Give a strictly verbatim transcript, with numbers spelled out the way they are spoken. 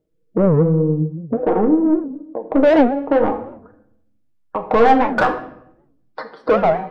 うん。だから、これ、こう、怒らないか。時とか